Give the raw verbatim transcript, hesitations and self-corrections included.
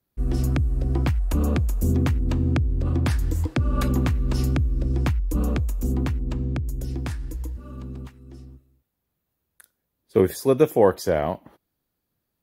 So we've slid the forks out.